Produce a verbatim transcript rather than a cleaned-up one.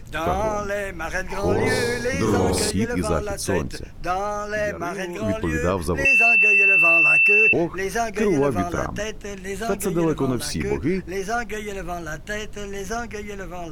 Dans les marais de Grandlieu, les orgueils levant la tête. Dans les marais de Grandlieu, les orgueils levant la queue. Les orgueils levant la tête, les orgueils levant la queue. Les orgueils levant la tête, les orgueils levant la